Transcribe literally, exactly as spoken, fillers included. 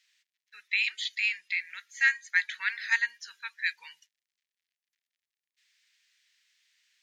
Zudem stehen den Nutzern zwei Turnhallen zur Verfügung.